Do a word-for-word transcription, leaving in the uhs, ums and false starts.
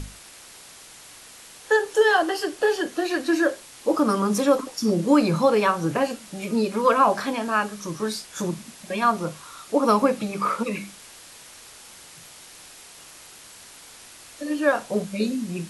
但对啊，但是但是但是就是我可能能接受他煮过以后的样子，但是你你如果让我看见他煮出煮的样子，我可能会崩溃。这就是我唯一一